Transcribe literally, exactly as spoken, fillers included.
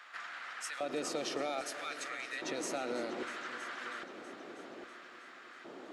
Se va desfășura spațiul necesar